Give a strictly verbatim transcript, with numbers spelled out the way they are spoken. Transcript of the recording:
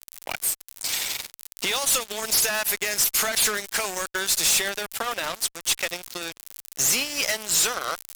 He also warned staff against pressuring coworkers to share their pronouns, which can include Z and Zer,